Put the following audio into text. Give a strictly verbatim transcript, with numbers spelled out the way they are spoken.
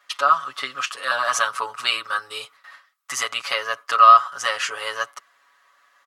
úgyhogy most ezen fogunk végigmenni tizedik helyezettől az első helyezett.